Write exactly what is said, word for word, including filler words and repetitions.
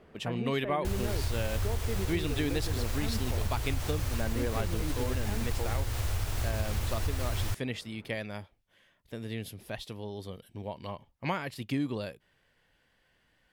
which I'm annoyed about because uh, the reason I'm doing this is because I've recently got back into them and then realised I was touring and missed out. Um, so I think they'll actually finish the U K and they're, I think they're doing some festivals and, and whatnot. I might actually Google it.